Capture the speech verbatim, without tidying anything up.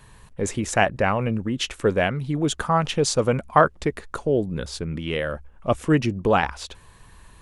As he sat down and reached for them, he was conscious of an arctic coldness in the air, a frigid blast.